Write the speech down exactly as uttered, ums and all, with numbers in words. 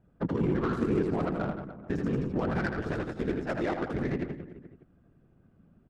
Temple University is one of them. This means one hundred percent of students have the opportunity